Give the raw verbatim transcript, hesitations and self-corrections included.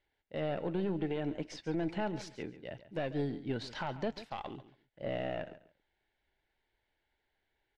Eh, och då gjorde vi en experimentell studie där vi just hade ett fall. Eh,